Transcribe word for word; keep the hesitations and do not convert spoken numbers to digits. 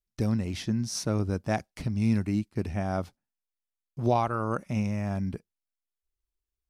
donations so that that community could have water and